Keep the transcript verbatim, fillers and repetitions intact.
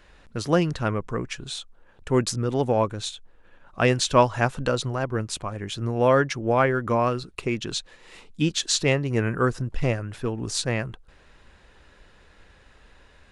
As laying time approaches, towards the middle of August, I install half a dozen labyrinth spiders in the large wire gauze cages, each standing in an earthen pan filled with sand.